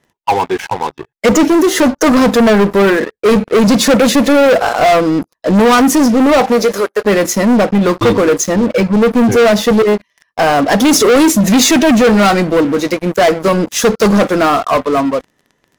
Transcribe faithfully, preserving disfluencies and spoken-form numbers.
আমাদের সমাজে। এটা কিন্তু সত্য ঘটনার উপর এই এই যে ছোট ছোট নুয়ান্সেস গুলো আপনি যে ধরতে পেরেছেন বা আপনি লক্ষ্য করেছেন, এগুলো কিন্তু আসলে অ্যাটলিস্ট ওই দৃশ্যটার জন্য আমি বলবো যেটা কিন্তু একদম সত্য ঘটনা অবলম্বন।